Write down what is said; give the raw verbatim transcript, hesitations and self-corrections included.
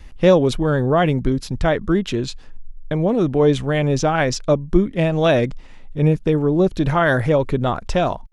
Hale was wearing riding boots and tight breeches, and one of the boys ran his eyes up boot and leg, and if they were lifted higher Hale could not tell.